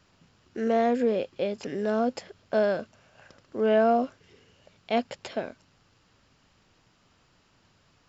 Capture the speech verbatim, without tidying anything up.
Mary is not a real actor.